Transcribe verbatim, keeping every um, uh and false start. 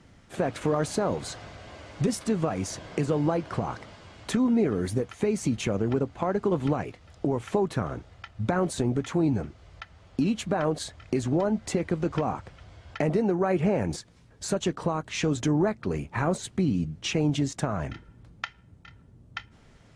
Effect for ourselves. This device is a light clock. Two mirrors that face each other with a particle of light, or photon, bouncing between them. Each bounce is one tick of the clock, and in the right hands, such a clock shows directly how speed changes time.